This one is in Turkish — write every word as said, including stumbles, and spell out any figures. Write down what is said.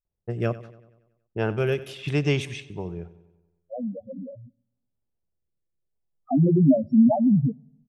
E, yap. Yani, böyle, kişiliği değişmiş gibi oluyor. Allah Allah. Anladım ben seni.